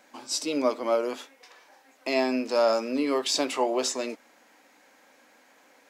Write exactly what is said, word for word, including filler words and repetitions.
steam locomotive, and uh, New York Central whistling.